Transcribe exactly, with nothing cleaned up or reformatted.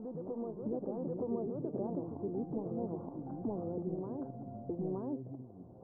допоможу, я тобі допоможу догадатися тобі правила. Молодець, знімаєш? Знімаєш?